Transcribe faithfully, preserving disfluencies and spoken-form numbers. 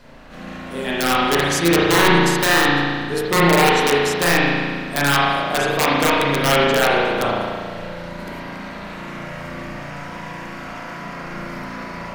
And um, you're going to see the broom extend, this broom will actually extend and uh, as if I'm dumping the garbage out of the dump.